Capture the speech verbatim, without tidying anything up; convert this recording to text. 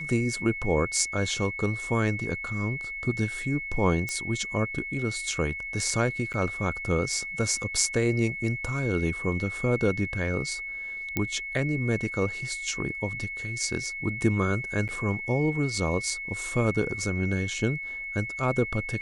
these reports, I shall confine the account to the few points which are to illustrate the psychical factors, thus abstaining entirely from the further details which any medical history of the cases would demand, and from all results of further examination and other particular